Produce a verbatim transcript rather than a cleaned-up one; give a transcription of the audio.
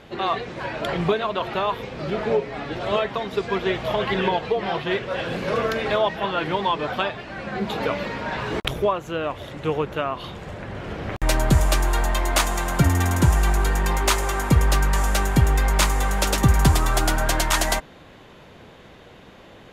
On a une bonne heure de retard, du coup on a le temps de se poser tranquillement pour manger et on va prendre l'avion dans à peu près une petite heure. trois heures de retard.